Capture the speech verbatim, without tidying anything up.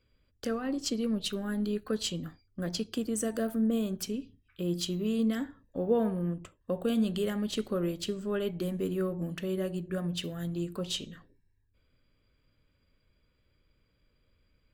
Tewali kiri mu kiwandiiko kino nga kikkiriza gavumenti, ekibiina oba omuntu okwenyigira mu kikolwa ekivvoola eddembe ly'obuntu eriragiddwa mu kiwandiiko kino.